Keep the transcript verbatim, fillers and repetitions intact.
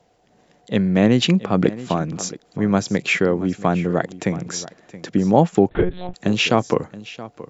In managing public funds, we must make sure we fund the right things, to be more focused and sharper.